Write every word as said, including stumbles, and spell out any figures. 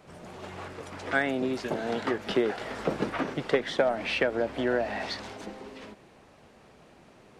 I ain't easy, I ain't your kid. You take sorry and shove it up your ass.